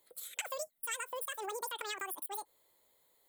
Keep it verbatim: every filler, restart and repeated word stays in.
foodie, so I love food stuff, and when they start coming out with all this exquisite